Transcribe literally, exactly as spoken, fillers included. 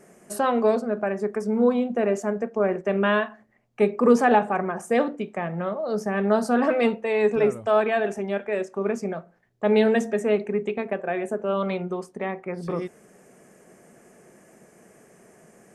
hongos me pareció que es muy interesante por el tema que cruza la farmacéutica, ¿no? O sea, no solamente es la Claro. historia del señor que descubre, sino también una especie de crítica que atraviesa toda una industria que es brutal. Sí.